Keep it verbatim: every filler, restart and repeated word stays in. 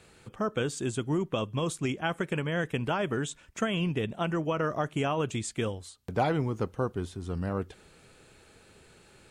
The Purpose is a group of mostly African-American divers trained in underwater archaeology skills. Diving with a Purpose is a merit.